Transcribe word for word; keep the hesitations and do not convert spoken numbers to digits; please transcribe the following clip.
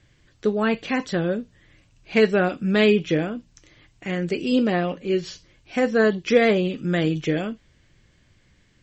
the Waikato, Heather Major, and the email is heather j major